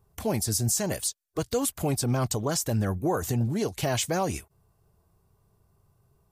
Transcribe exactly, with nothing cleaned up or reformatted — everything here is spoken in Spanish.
points as incentives, but those points amount to less than their worth in real cash value.